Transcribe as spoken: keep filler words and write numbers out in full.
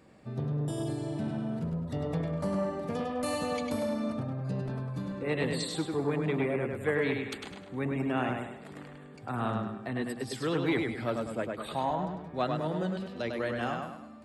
It is super windy. We had a very windy night. Um, and it, it's really weird because it's like calm one moment, like right now,